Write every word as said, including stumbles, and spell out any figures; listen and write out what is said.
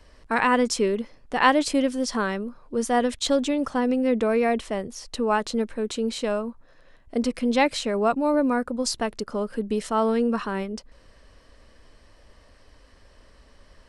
Our attitude, the attitude of the time, was that of children climbing their dooryard fence to watch an approaching show, and to conjecture what more remarkable spectacle could be following behind.